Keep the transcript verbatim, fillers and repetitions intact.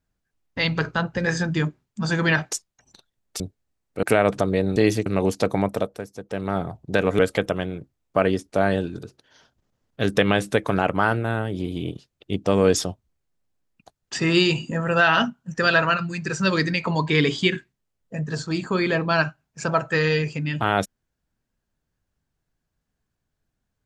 Es impactante en ese sentido. No sé qué opinas. Sí. Pero claro, también sí, sí, me gusta cómo trata este tema de los bebés, que también por ahí está el, el tema este con la hermana y, y todo eso. Sí, es verdad. ¿Eh? El tema de la hermana es muy interesante porque tiene como que elegir entre su hijo y la hermana. Esa parte es genial. Ah,